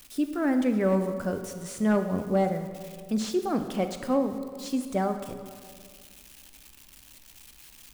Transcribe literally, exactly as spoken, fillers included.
Keep her under your overcoat so the snow won't wet her, and she won't catch cold. She's delicate.